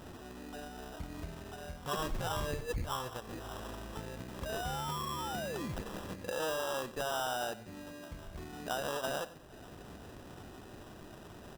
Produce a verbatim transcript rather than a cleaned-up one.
Oh God.